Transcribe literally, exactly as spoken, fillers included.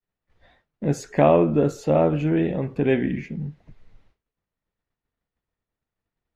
Escalda surgery on television.